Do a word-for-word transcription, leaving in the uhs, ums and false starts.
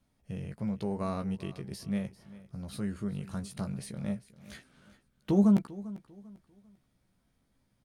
えー、この動画見ていてですね、あのそういう風に感じたんですよね。動画の